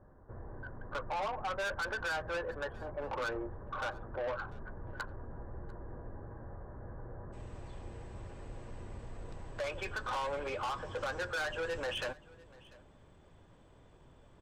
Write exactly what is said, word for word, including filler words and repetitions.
For all other undergraduate admission inquiries, press four. Thank you for calling the Office of Undergraduate Admission.